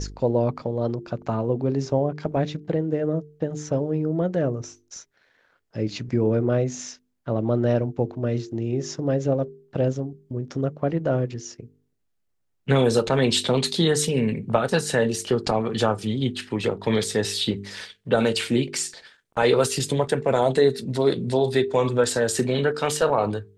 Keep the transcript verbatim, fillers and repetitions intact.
colocam lá no catálogo, eles vão acabar te prendendo a atenção em uma delas. A H B O é mais, ela maneira um pouco mais nisso, mas ela preza muito na qualidade, assim. Não, exatamente. Tanto que, assim, várias séries que eu tava, já vi, tipo, já comecei a assistir da Netflix, aí eu assisto uma temporada e vou, vou ver quando vai sair a segunda cancelada.